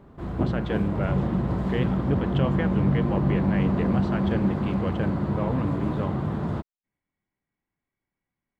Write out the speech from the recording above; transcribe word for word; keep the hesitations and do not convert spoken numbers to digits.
massage chân, và cái Đức Phật cho phép dùng cái bọt biển này để massage chân, để kỳ cọ chân, đó là một lý do.